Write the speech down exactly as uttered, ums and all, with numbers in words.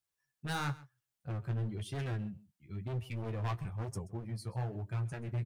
那呃，可能有些人有一点 P U A 的话，可能会走过去说，哦，我刚刚在那边